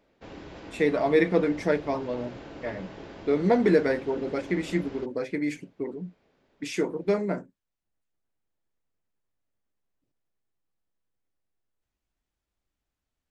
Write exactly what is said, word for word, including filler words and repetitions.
Şeyde Amerika'da üç ay kalmadan. Yani dönmem bile belki orada. Başka bir şey bulurum. Başka bir iş tuttururum. Bir şey olur dönmem.